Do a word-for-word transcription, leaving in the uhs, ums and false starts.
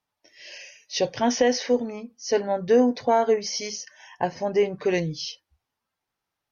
Sur Princesse Fourmi, seulement deux ou trois réussissent à fonder une colonie.